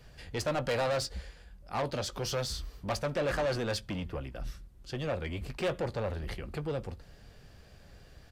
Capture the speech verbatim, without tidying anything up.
están apegadas a otras cosas bastante alejadas de la espiritualidad. Señora Arregui, ¿qué, qué aporta la religión? ¿Qué puede aportar?